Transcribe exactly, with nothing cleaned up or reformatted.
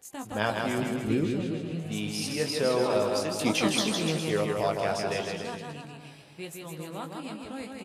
Matthew Liu, the C S O of Teachers, speaking here on the podcast today.